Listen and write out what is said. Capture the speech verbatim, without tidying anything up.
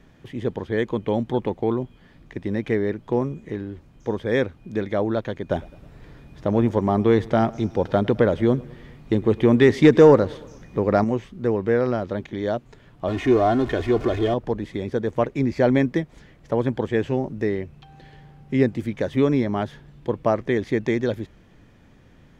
Y se procede con todo un protocolo que tiene que ver con el proceder del Gaula Caquetá. Estamos informando de esta importante operación y en cuestión de siete horas logramos devolver a la tranquilidad a un ciudadano que ha sido plagiado por disidencias de FARC. Inicialmente estamos en proceso de identificación y demás por parte del siete I de la Fiscalía.